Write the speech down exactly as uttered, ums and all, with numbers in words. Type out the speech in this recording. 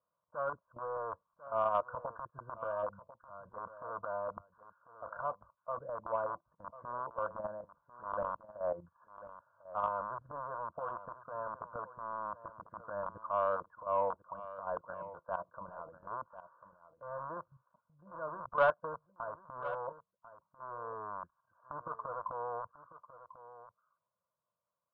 starts with uh, a couple pieces of bread, uh, day-full bread, a cup of egg whites, and two organic free-range eggs. Um, this is being given forty-six grams of protein, fifty-two grams of carbs, twelve point five grams of fat coming out of the gate. And this, you know, this breakfast, I feel, is super critical, super critical